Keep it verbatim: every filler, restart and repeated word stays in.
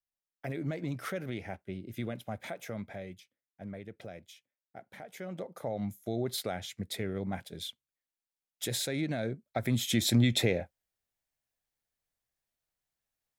And it would make me incredibly happy if you went to my Patreon page and made a pledge at patreon.com forward slash material matters. Just so you know, I've introduced a new tier.